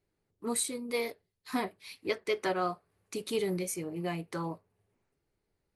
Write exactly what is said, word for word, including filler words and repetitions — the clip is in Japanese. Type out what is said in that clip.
無心で、はい、やってたらできるんですよ、意外と。